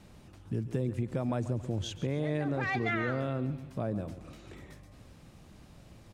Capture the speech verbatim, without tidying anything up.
Ele tem que ficar mais na Afonso Pena, Floriano. Vai não.